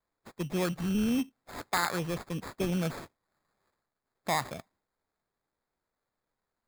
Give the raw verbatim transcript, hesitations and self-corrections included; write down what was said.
the Jordan spot resistant stainless faucet.